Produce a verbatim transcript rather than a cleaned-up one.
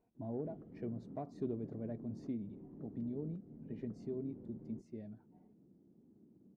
Ma ora c'è uno spazio dove troverai consigli, opinioni, recensioni tutti insieme.